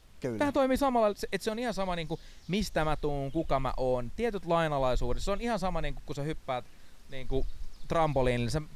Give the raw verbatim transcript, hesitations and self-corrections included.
Kyllä. Tämä toimii samalla, että se on ihan sama, niin kuin, mistä mä tuun, kuka mä oon, tietyt lainalaisuudet. Se on ihan sama, niin kuin, kun sä hyppäät niin kuin trampoliinille. Sä